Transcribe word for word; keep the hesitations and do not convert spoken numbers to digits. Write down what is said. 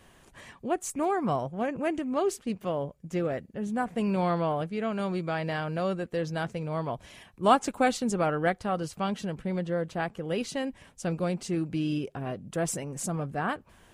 What's normal? When when do most people do it? There's nothing normal. If you don't know me by now, know that there's nothing normal. Lots of questions about erectile dysfunction and premature ejaculation, so I'm going to be uh, addressing some of that.